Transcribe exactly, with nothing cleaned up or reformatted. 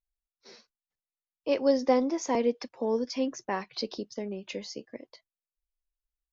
It was then decided to pull the tanks back to keep their nature secret.